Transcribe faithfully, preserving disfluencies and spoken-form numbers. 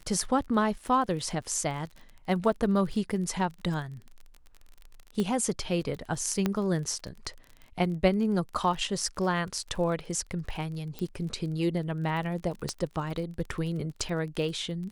'Tis what my fathers have said, and what the Mohicans have done." He hesitated a single instant, and bending a cautious glance toward his companion, he continued in a manner that was divided between interrogation